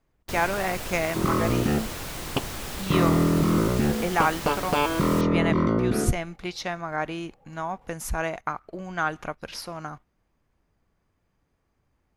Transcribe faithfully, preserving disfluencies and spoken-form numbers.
Chiaro è che magari io e l'altro ci viene più semplice magari, no, pensare a un'altra persona.